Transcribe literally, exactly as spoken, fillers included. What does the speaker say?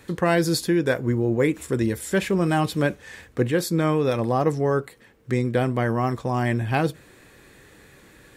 Surprises too that we will wait for the official announcement, but just know that a lot of work being done by Ron Klein has